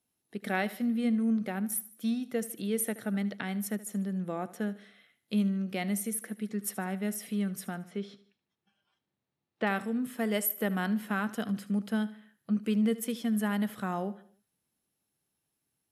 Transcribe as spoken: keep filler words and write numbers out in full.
Begreifen wir nun ganz die das Ehesakrament einsetzenden Worte in Genesis Kapitel zwei, Vers vierundzwanzig. Darum verlässt der Mann Vater und Mutter und bindet sich an seine Frau,